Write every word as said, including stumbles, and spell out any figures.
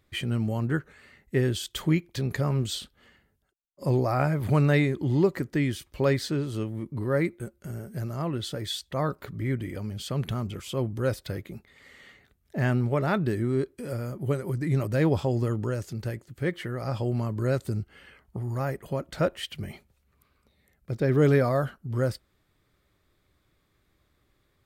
and wonder is tweaked and comes alive when they look at these places of great, uh, and I'll just say stark beauty. I mean, sometimes they're so breathtaking. And what I do, uh, when you know, they will hold their breath and take the picture. I hold my breath and write what touched me. But they really are breath.